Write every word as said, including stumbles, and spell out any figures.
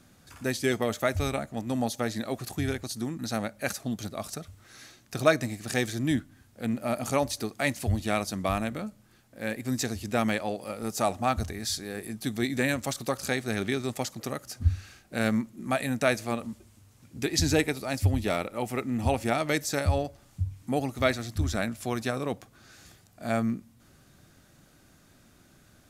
deze jeugdbouwers kwijt willen raken. Want nogmaals, wij zien ook het goede werk wat ze doen. Daar zijn we echt honderd procent achter. Tegelijk denk ik, we geven ze nu een, uh, een garantie tot eind volgend jaar dat ze een baan hebben. Uh, ik wil niet zeggen dat je daarmee al uh, dat zaligmakend is. Uh, natuurlijk wil iedereen een vast contract geven, de hele wereld wil een vast contract. Um, maar in een tijd van... Er is een zekerheid tot eind volgend jaar. Over een half jaar weten zij al mogelijkerwijs waar ze toe zijn voor het jaar erop. Um,